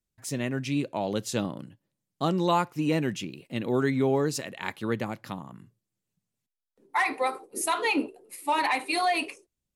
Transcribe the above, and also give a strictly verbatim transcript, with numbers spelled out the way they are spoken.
and energy all its own. Unlock the energy and order yours at Acura dot com. All right, Brooke, something fun. I feel like